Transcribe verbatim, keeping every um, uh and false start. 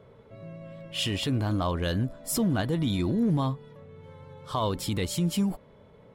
是圣诞老人送来的礼物吗？好奇的星星